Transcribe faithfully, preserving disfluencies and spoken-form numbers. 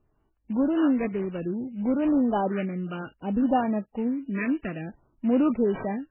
ಗುರುಲಿಂಗದೇವರು ಗುರುಲಿಂಗಾರ್ಯನೆಂಬ ಅಭಿಧಾನಕ್ಕೂ ನಂತರ ಮುರುಘೇಶ